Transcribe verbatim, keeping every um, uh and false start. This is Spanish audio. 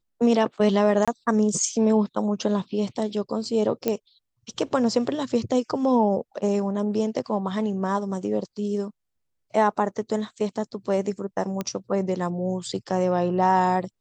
Mira, pues la verdad, a mí sí me gusta mucho en las fiestas. Yo considero que es que, bueno, siempre en las fiestas hay como eh, un ambiente como más animado, más divertido. Eh, aparte, tú en las fiestas tú puedes disfrutar mucho pues de la música, de bailar.